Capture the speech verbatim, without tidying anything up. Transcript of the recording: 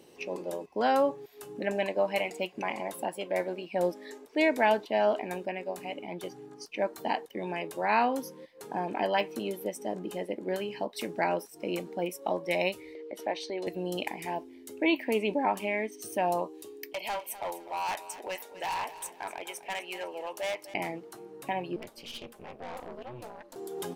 natural little glow. Then I'm going to go ahead and take my Anastasia Beverly Hills Clear Brow Gel, and I'm going to go ahead and just stroke that through my brows. Um, I like to use this stuff because it really helps your brows stay in place all day, especially with me. I have pretty crazy brow hairs, so it helps a lot with that. Um, I just kind of use a little bit and kind of use it to shape my brow a little more.